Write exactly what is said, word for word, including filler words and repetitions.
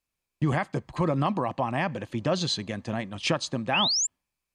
You have to put a number up on Abbott if he does this again tonight and shuts them down.